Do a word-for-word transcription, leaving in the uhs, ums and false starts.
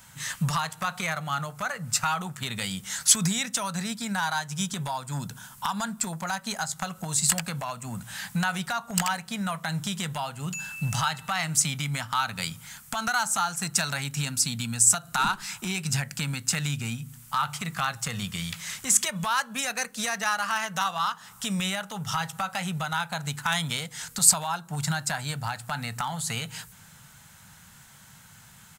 भाजपा के अरमानों पर झाड़ू फिर गई। सुधीर चौधरी की नाराजगी के बावजूद, अमन चोपड़ा की असफल कोशिशों के बावजूद, नविका कुमार की नौटंकी के बावजूद भाजपा एमसीडी में हार गई। पंद्रह साल से चल रही थी एमसीडी में सत्ता, एक झटके में चली गई, आखिरकार चली गई। इसके बाद भी अगर किया जा रहा है दावा कि मेयर तो भाजपा का ही बनाकर दिखाएंगे, तो सवाल पूछना चाहिए भाजपा नेताओं से,